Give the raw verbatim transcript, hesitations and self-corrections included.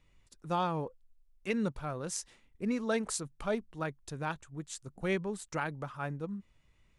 thou, in the palace, any lengths of pipe like to that which the Quabos drag behind them?